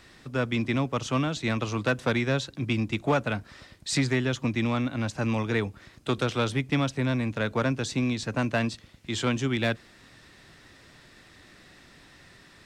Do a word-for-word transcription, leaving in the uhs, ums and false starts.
De vint-i-nou persones i han resultat ferides vint-i-quatre. Sis d'elles continuen en estat molt greu. Totes les víctimes tenen entre quaranta-cinc i setanta anys i són jubilats.